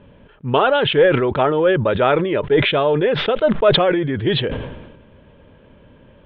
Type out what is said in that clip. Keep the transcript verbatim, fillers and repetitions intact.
મારા શેર રોકાણોએ બજારની અપેક્ષાઓને સતત પછાડી દીધી છે.